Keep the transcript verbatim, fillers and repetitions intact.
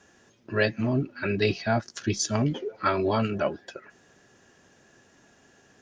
Redmond, and they have three sons and one daughter.